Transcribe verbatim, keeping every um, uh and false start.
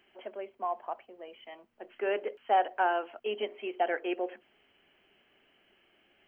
relatively small population, a good set of agencies that are able to